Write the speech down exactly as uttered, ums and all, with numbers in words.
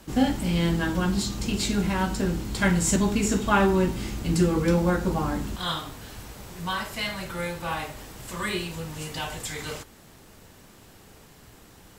And I wanted to teach you how to turn a simple piece of plywood into a real work of art. Um, my family grew by three when we adopted three little